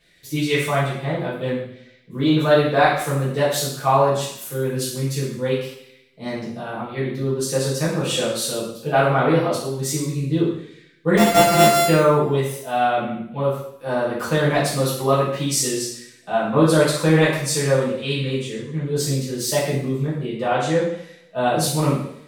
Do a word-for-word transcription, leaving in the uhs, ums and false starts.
D J Fly Japan. I've been re-invited back from the depths of college for this winter break, and uh, I'm here to do a Listezo Tempo show, so it's a bit out of my wheelhouse, but we'll see what we can do. We're going to go with um, one of uh, the clarinet's most beloved pieces, uh, Mozart's Clarinet Concerto in A major. We're going to be listening to the second movement, the Adagio. Uh, this is one of